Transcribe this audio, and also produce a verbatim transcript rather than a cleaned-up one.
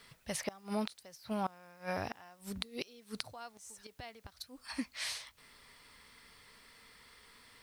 Parce qu'à un moment, de toute façon, euh, à vous deux et vous trois, vous ne pouviez pas aller partout.